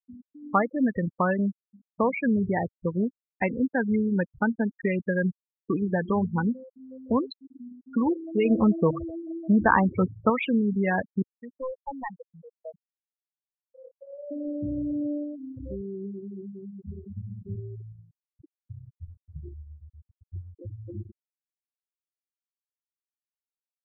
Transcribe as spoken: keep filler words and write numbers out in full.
Heute mit den Folgen Social Media als Beruf, ein Interview mit Content Creatorin Luisa Domhans und Fluch, Segen und Sucht. Wie beeinflusst Social Media die Psyche von Landesmitteln?